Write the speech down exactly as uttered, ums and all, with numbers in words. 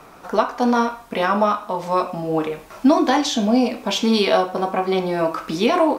Клактона прямо в море. Ну, дальше мы пошли по направлению к Пьеру,